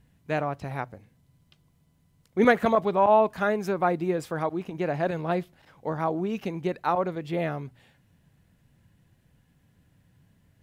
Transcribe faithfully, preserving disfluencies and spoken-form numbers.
that ought to happen. We might come up with all kinds of ideas for how we can get ahead in life or how we can get out of a jam.